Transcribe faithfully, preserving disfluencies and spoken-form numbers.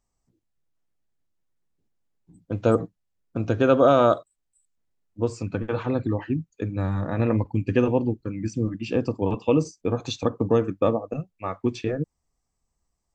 انت انت كده بقى. بص، انت كده حلك الوحيد ان انا لما كنت كده برضو كان جسمي ما بيجيش اي تطورات خالص، رحت اشتركت برايفت بقى بعدها مع كوتش يعني.